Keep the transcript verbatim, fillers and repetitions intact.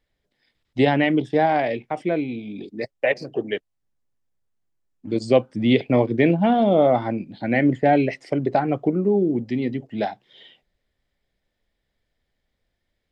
دي هنعمل فيها الحفله اللي بتاعتنا كلنا. بالظبط، دي احنا واخدينها. هن... هنعمل فيها الاحتفال بتاعنا كله والدنيا دي كلها.